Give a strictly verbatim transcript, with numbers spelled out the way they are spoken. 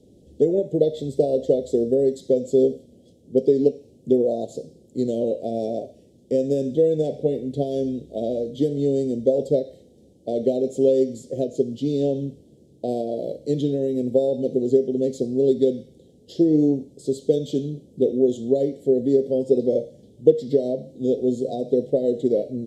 They weren't production style trucks. They were very expensive, but they looked, they were awesome, you know. Uh, and then during that point in time, uh, Jim Ewing and Beltec uh, got its legs, had some G M uh, engineering involvement that was able to make some really good, true suspension that was right for a vehicle instead of a butcher job that was out there prior to that. And